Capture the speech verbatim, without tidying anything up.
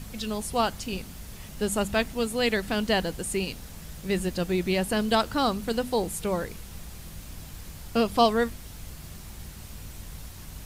Regional SWAT team. The suspect was later found dead at the scene. Visit W B S M dot com for the full story. Uh, Fall River